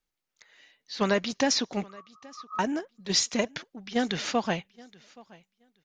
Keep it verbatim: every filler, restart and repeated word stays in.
Son habitat se compose de savanes, de steppes ou bien de forêts.